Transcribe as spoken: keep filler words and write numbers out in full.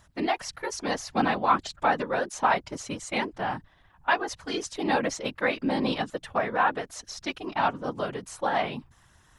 The next Christmas, when I walked by the roadside to see Santa, I was pleased to notice a great many of the toy rabbits sticking out of the loaded sleigh.